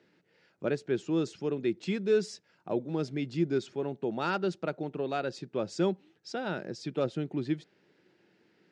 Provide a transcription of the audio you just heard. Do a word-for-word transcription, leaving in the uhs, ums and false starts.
Várias pessoas foram detidas, algumas medidas foram tomadas para controlar a situação. Essa situação, inclusive...